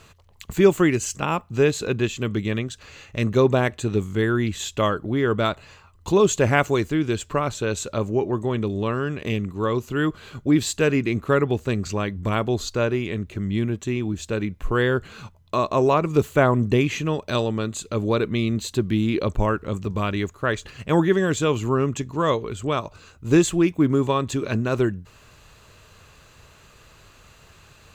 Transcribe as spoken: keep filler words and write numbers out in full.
Feel free to stop this edition of Beginnings and go back to the very start. We are about close to halfway through this process of what we're going to learn and grow through. We've studied incredible things like Bible study and community. We've studied prayer, uh, a lot of the foundational elements of what it means to be a part of the body of Christ. And we're giving ourselves room to grow as well. This week, we move on to another